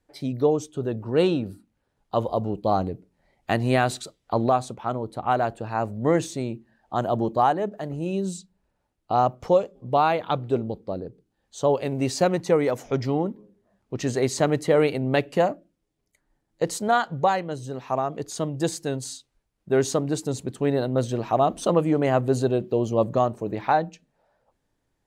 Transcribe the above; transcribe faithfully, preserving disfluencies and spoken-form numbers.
He goes to the grave of Abu Talib and he asks Allah subhanahu wa ta'ala to have mercy on Abu Talib, and he's uh, put by Abdul Muttalib. So in the cemetery of Hujun, which is a cemetery in Mecca, it's not by Masjid al-Haram, it's some distance. There's some distance between it and Masjid al-Haram. Some of you may have visited, those who have gone for the Hajj.